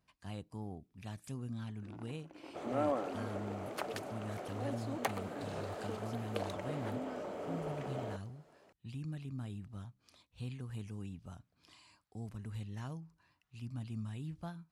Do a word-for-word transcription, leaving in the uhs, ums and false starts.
Kaya ko jatuh ngalu luwe. Ko jatuh ngalu kalbona ngalu. Helau lima lima iwa. Hello hello iwa. O balu helau lima lima iwa.